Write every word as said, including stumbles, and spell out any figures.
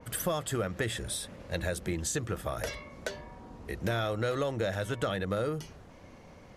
Far too ambitious and has been simplified. It now no longer has a dynamo,